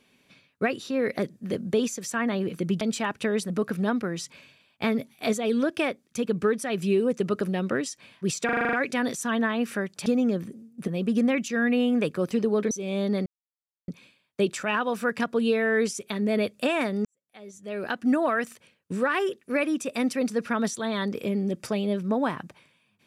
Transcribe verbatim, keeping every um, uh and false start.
right here at the base of Sinai, at the beginning chapters, the book of Numbers. And as I look at, take a bird's eye view at the book of Numbers, we start down at Sinai for the beginning of, then they begin their journey, they go through the wilderness in, and they travel for a couple years, and then it ends as they're up north, right ready to enter into the promised land in the plain of Moab.